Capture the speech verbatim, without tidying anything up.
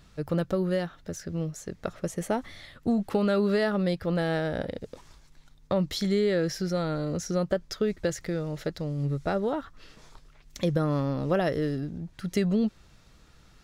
euh, qu'on n'a pas ouvert, parce que bon, c'est, parfois c'est ça, ou qu'on a ouvert mais qu'on a empilé euh, sous, un, sous un tas de trucs parce qu'en en fait on ne veut pas avoir, et ben voilà, euh, tout est bon.